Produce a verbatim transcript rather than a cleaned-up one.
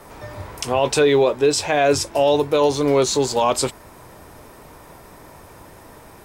I'll tell you what, this has all the bells and whistles, lots of